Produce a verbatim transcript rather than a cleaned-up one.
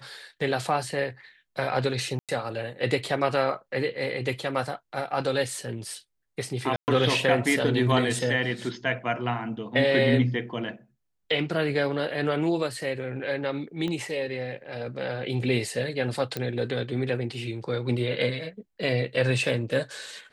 della fase uh, adolescenziale ed è chiamata, ed è, ed è chiamata uh, adolescence, che significa ah, adolescenza. Ho capito di quale serie tu stai parlando, comunque e, dimmi te qual è. È in pratica una, è una nuova serie, è una miniserie uh, inglese che hanno fatto nel duemilaventicinque, quindi è, è, è recente,